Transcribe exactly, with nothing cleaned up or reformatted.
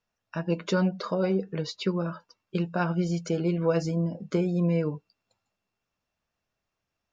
Avec John Troy, le steward, il part visiter l'île voisine d'Eimeo.